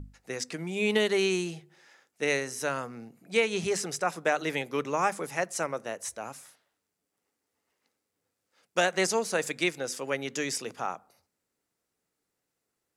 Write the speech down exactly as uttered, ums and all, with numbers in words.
there's community, there's, um, yeah, you hear some stuff about living a good life. We've had some of that stuff. But there's also forgiveness for when you do slip up.